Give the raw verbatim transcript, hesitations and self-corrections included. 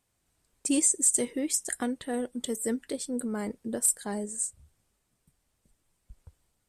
Dies ist der höchste Anteil unter sämtlichen Gemeinden des Kreises.